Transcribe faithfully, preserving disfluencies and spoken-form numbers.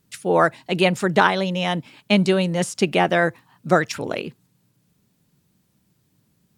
for, again, for dialing in and doing this together virtually.